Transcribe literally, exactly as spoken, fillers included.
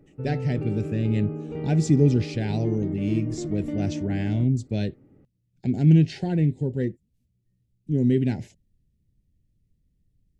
that type of a thing. And obviously those are shallower leagues with less rounds, but I'm, I'm going to try to incorporate, you know, maybe not